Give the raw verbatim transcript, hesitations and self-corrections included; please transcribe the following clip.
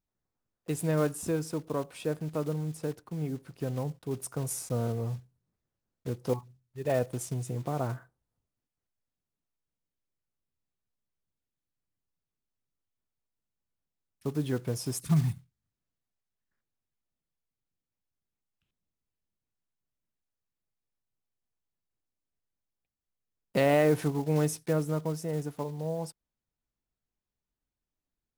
Esse negócio de ser o seu próprio chefe não tá dando muito certo comigo, porque eu não tô descansando. Eu tô direto, assim, sem parar. Todo dia eu penso isso também. É, eu fico com esse peso na consciência. Eu falo, nossa,